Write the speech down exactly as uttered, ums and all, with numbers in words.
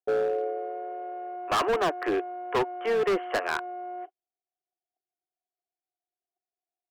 まもなく特急列車が